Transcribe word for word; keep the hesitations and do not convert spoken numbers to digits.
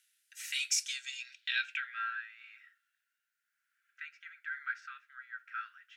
Thanksgiving after my... Thanksgiving during my sophomore year of college.